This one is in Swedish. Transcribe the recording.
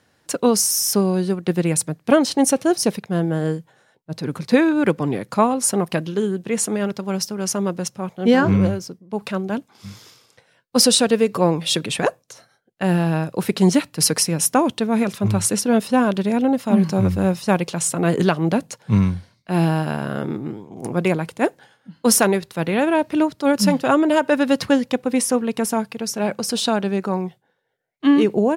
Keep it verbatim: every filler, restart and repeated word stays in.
Och så gjorde vi det som ett branschinitiativ, så jag fick med mig Natur och kultur och Bonnier Carlsen och Adlibri som är en av våra stora samarbetspartner ja. mm. bokhandel. Mm. Och så körde vi igång tjugohundratjugoett eh, och fick en jättesuccéstart. Det var helt fantastiskt. Mm. Det var en fjärdedel ungefär mm. utav fjärdeklassarna i landet mm. eh, var delaktiga. Och sen utvärderade vi det här pilotåret och mm. tänkte vi, ja men här behöver vi tweaka på vissa olika saker och sådär. Och så körde vi igång mm. i år.